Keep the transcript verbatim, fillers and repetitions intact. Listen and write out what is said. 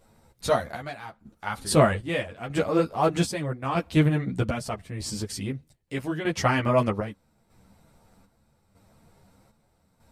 Sorry, I meant after. Sorry, yeah. I'm just, I'm just saying we're not giving him the best opportunities to succeed. If we're going to try him out on the right